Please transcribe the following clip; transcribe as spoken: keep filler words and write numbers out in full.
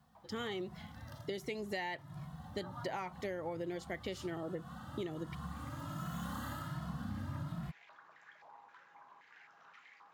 time, there's things that the doctor or the nurse practitioner or the, you know, the